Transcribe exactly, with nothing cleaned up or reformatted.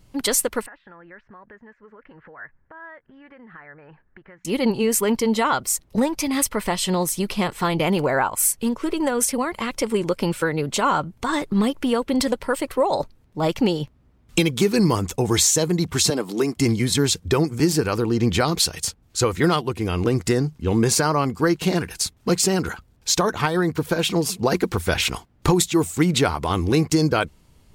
Just the professional your small business was looking for. But you didn't hire me because you didn't use LinkedIn Jobs. LinkedIn has professionals you can't find anywhere else, including those who aren't actively looking for a new job, but might be open to the perfect role, like me. In a given month, over seventy percent of LinkedIn users don't visit other leading job sites. So if you're not looking on LinkedIn, you'll miss out on great candidates, like Sandra. Start hiring professionals like a professional. Post your free job on linkedin dot com.